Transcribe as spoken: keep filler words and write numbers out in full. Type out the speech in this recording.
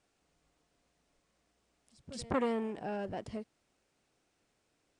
Just put, Just put in uh, that text.